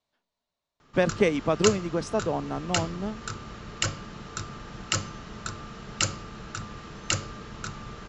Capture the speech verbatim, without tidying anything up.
perché i padroni di questa donna non